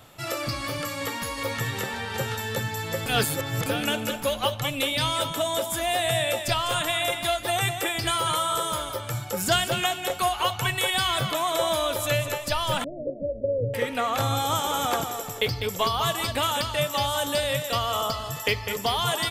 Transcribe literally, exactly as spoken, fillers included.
जन्नत को अपनी आंखों से चाहे जो देखना, जन्नत को अपनी आंखों से चाहे जो देखना, एक बार घाटे वाले का एक बार